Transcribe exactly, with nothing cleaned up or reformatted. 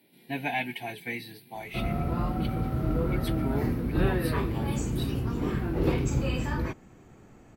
Never advertise razors by shaving. It's cruel, but also